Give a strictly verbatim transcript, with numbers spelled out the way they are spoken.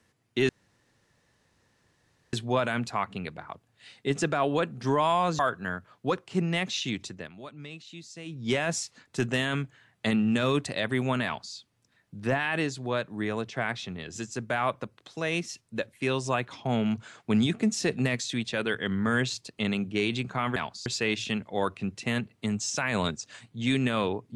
is, is what I'm talking about. It's about what draws your partner, what connects you to them, what makes you say yes to them and no to everyone else. That is what real attraction is. It's about the place that feels like home when you can sit next to each other, immersed in engaging conversation or content in silence. You know